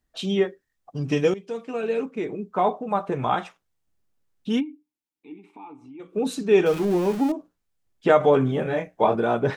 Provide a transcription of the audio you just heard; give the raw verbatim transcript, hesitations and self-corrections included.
tinha, entendeu? Então aquilo ali era o quê? Um cálculo matemático que ele fazia considerando o ângulo que a bolinha, né, quadrada,